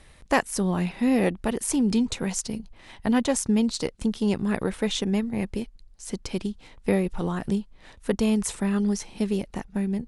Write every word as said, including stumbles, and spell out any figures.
That's all I heard, but it seemed interesting, and I just mentioned it thinking it might refresh your memory a bit," said Teddy, very politely, for Dan's frown was heavy at that moment.